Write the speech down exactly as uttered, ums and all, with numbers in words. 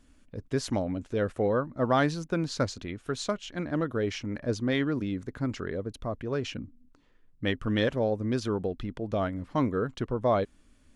At this moment, therefore, arises the necessity for such an emigration as may relieve the country of its population, may permit all the miserable people dying of hunger to provide